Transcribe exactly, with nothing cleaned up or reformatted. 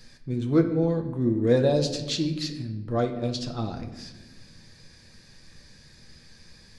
Miz Whitmore grew red as to cheeks and bright as to eyes.